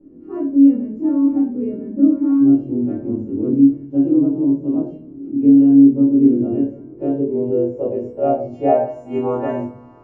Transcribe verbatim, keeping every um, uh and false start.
Tankujemy ciało, tankujemy ducha. Nasz punkt Morscy Łodzi. Dlaczego warto mostować? Generalnie jest bardzo wiele zalet. Każdy może sobie sprawdzić, jak jego organizm